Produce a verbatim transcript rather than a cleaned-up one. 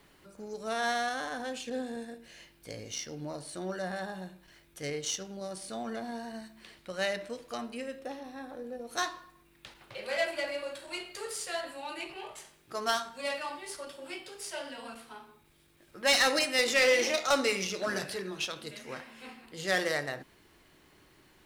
Courage, tes chauds-mois sont là, tes chauds-mois sont là, prêts pour quand Dieu parlera. Et voilà, vous l'avez retrouvé toute seule, vous vous rendez compte? Comment? Vous l'avez en plus retrouvé toute seule, le refrain. Ben, ah oui, mais je, je, oh, mais je, on l'a tellement chanté de fois. J'allais à la...